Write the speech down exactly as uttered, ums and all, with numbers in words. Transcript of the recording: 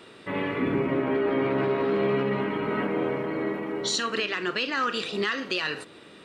Sobre la novela original de Alfonso.